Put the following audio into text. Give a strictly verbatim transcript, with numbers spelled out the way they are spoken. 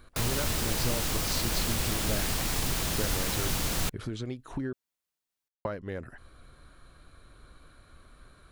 Coming up for myself since we came back, Grandmaster, if there's any queer quiet manner.